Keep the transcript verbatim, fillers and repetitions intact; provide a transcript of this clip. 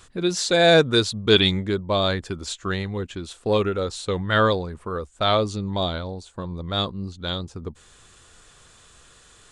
It is sad, this bidding goodbye to the stream which has floated us so merrily for a thousand miles from the mountains down to the